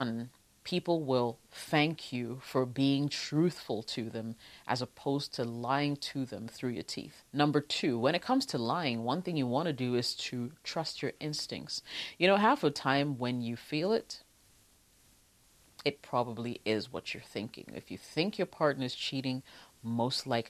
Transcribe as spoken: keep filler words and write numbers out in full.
people will thank you for being truthful to them as opposed to lying to them through your teeth. Number two, when it comes to lying, one thing you want to do is to trust your instincts. You know, half the time when you feel it, it probably is what you're thinking. If you think your partner is cheating, most likely